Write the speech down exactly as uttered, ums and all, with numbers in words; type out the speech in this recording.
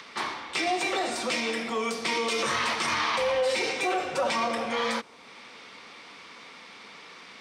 깨지는 소리는 굿굿 시끄럽다 하는